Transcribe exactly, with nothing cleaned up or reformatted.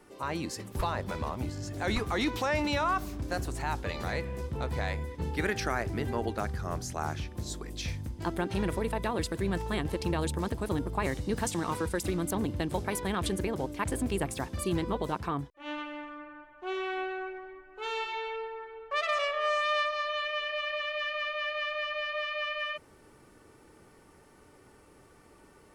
I use it. Five, my mom uses it. Are you are you playing me off? That's what's happening, right? Okay. Give it a try at mintmobile.com slash switch. Upfront payment of forty-five dollars for three-month plan, fifteen dollars per month equivalent required. New customer offer first three months only. Then full price plan options available. Taxes and fees extra. See mint mobile dot com.